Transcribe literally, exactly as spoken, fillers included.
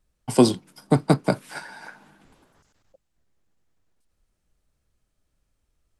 احفظه.